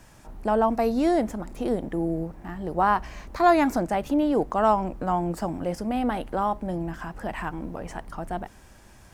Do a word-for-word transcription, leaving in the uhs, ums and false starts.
เราลองไปยื่นสมัครที่อื่นดูนะหรือว่าถ้าเรายังสนใจที่นี่อยู่ก็ลองลองส่งเรซูเม่มาอีกรอบนึงนะคะเผื่อทางบริษัทเขาจะแบบ